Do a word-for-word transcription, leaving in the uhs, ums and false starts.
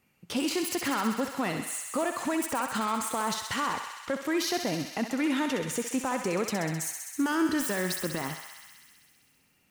Occasions to come with Quince. Go to quince.com slash pack for free shipping and three sixty-five day returns. Mom deserves the best.